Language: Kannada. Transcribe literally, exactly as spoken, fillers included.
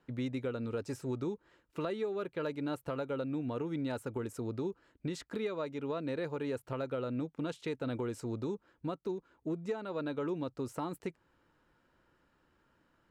ಬೀದಿಗಳನ್ನು ರಚಿಸುವುದು, ಫ್ಲೈಓವರ್ ಕೆಳಗಿನ ಸ್ಥಳಗಳನ್ನು ಮರುವಿನ್ಯಾಸಗೊಳಿಸುವುದು, ನಿಷ್ಕ್ರಿಯವಾಗಿರುವ ನೆರೆಹೊರೆಯ ಸ್ಥಳಗಳನ್ನು ಪುನಶ್ಚೇತನಗೊಳಿಸುವುದು ಮತ್ತು ಉದ್ಯಾನವನಗಳು ಮತ್ತು ಸಾಂಸ್ಥಿಕ